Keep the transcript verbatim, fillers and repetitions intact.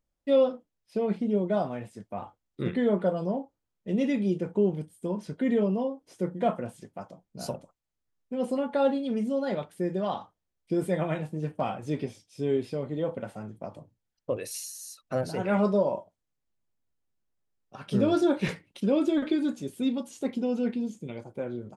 消費量がマイナスじゅっパーセント、食料からのエネルギーと鉱物と食料の取得がプラス じゅっパーセント と。なるほど。でもその代わりに水のない惑星では、風船がマイナス にじゅっパーセント、住居消費量プラス さんじゅっパーセント と。そうです。なるほど。あ、軌道状況、うん、軌道状況所地、水没した軌道状況所地っていうのが建てられるんだ。